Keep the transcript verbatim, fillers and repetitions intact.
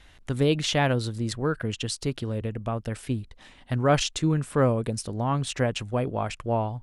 The vague shadows of these workers gesticulated about their feet and rushed to and fro against a long stretch of whitewashed wall.